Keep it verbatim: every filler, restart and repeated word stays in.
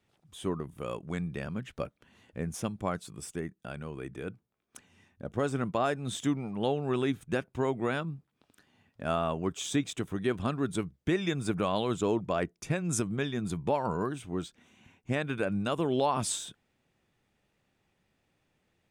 sort of uh, wind damage, but in some parts of the state, I know they did. Uh, President Biden's student loan relief debt program, uh, which seeks to forgive hundreds of billions of dollars owed by tens of millions of borrowers, was handed another loss